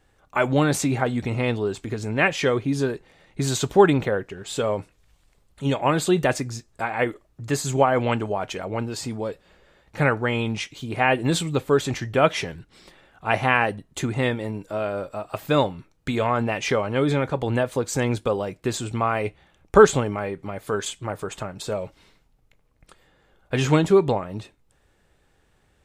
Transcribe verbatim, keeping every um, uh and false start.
I want to see how you can handle this, because in that show, he's a he's a supporting character. So, you know, honestly, that's ex- I, I this is why I wanted to watch it. I wanted to see what kind of range he had, and this was the first introduction I had to him in a, a film beyond that show. I know he's in a couple of Netflix things, but like this was my personally my my first my first time. So I just went into it blind.